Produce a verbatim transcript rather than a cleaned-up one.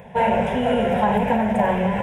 ไปที่คอยให้กำลังใจนะคะ